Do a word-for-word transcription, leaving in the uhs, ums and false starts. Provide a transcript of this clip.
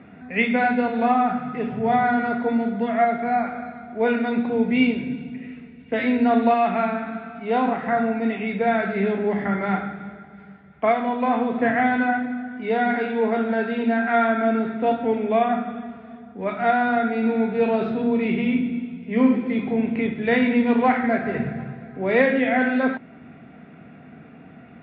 عباد الله، إخوانكم الضعفاء والمنكوبين، فإن الله يرحم من عباده الرحماء. قال الله تعالى: يا أيها الذين آمنوا اتقوا الله وآمنوا برسوله يؤتكم كفلين من رحمته ويجعل لكم